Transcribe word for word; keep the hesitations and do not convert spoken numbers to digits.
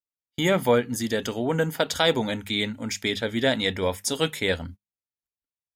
Hier wollten sie der drohenden Vertreibung entgehen und später wieder in ihr Dorf zurückkehren.